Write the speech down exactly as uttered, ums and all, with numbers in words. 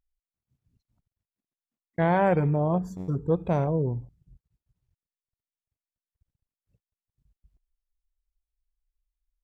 Cara, nossa, total.